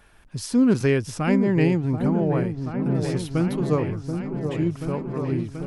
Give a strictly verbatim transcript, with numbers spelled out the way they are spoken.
As soon as they had signed their names and come away, and the suspense was over, Jude felt relieved.